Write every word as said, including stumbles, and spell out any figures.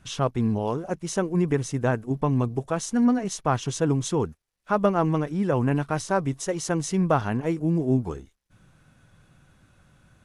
shopping mall at isang unibersidad upang magbukas ng mga espasyo sa lungsod, habang ang mga ilaw na nakasabit sa isang simbahan ay umuugol.